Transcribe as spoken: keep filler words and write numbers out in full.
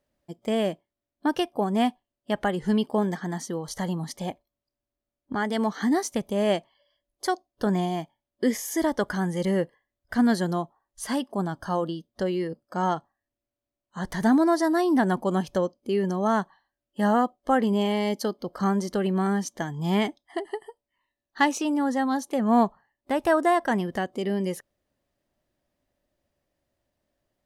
て、まあ結構ね、やっぱり踏み込んだ話をしたりもして。まあでも話してて、ちょっとね、うっすらと感じる彼女の最古な香りというか、あ、ただものじゃないんだな、この人っていうのは、やっぱりね、ちょっと感じ取りましたね。配信にお邪魔しても、だいたい穏やかに歌ってるんです。